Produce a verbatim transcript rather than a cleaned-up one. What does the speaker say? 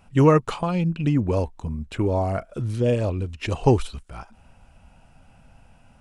You are kindly welcome to our Vale of Jehoshaphat.